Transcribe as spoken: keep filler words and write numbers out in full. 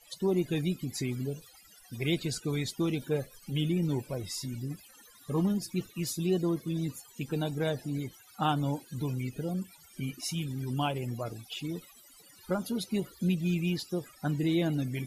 историка Вики Циглер, греческого историка Мелину Пайсиду, румынских исследовательниц иконографии Анну Думитрон и Сильвию Марин Баруччи, французских медиевистов Андриана Белькова,